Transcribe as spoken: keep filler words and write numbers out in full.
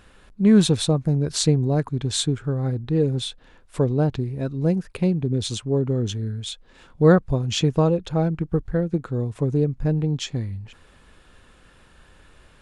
News of something that seemed likely to suit her ideas for Letty at length came to Missus Wardour's ears, whereupon she thought it time to prepare the girl for the impending change.